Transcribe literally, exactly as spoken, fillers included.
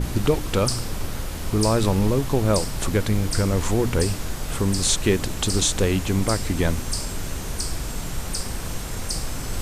The Doctor relies on local help for getting the pianoforte from the skid to the stage and back again.